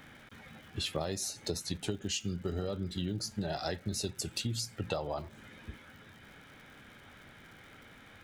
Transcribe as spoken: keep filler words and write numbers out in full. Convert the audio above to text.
Ich weiß, dass die türkischen Behörden die jüngsten Ereignisse zutiefst bedauern.